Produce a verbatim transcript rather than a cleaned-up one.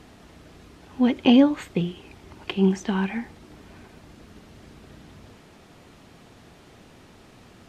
What ails thee, king's daughter?